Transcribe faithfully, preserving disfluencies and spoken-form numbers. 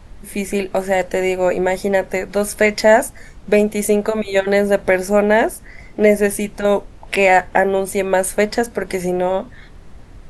Difícil, o sea, te digo, imagínate, dos fechas, veinticinco millones de personas, necesito que a- anuncie más fechas porque si no,